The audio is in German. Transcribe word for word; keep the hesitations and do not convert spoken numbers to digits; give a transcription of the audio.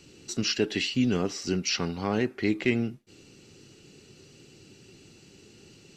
Die größten Städte Chinas sind Shanghai, Peking